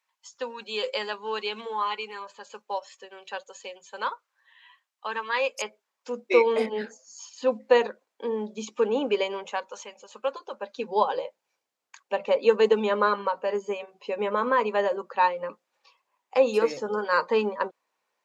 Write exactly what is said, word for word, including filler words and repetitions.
studi e lavori e muori nello stesso posto in un certo senso, no? Oramai è tutto sì. un super mh, disponibile in un certo senso, soprattutto per chi vuole. Perché io vedo mia mamma, per esempio, mia mamma arriva dall'Ucraina e io sì. sono nata in